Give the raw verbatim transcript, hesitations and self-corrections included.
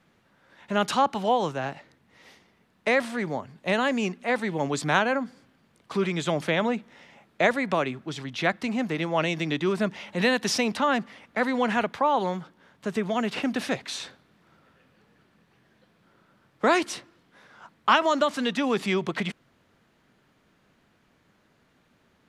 And on top of all of that, everyone, and I mean everyone, was mad at him, including his own family. Everybody was rejecting him. They didn't want anything to do with him. And then at the same time, everyone had a problem that they wanted him to fix. Right? I want nothing to do with you, but could you